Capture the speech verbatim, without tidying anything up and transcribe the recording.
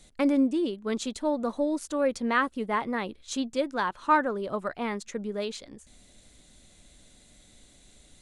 And indeed, when she told the whole story to Matthew that night, she did laugh heartily over Anne's tribulations.